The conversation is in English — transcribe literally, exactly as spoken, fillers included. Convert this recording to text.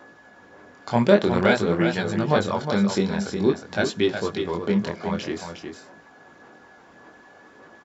Compared to the rest of the region, Singapore is often seen as a good test bed for developing technologies.